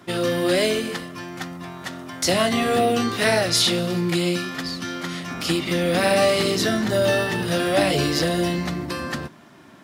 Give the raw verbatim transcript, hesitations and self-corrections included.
Your way down your road and past your gates. Keep your eyes on the horizon.